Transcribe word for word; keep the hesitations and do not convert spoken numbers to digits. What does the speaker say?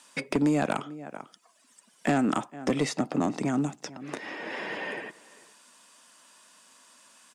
mycket mera än att lyssna på någonting annat.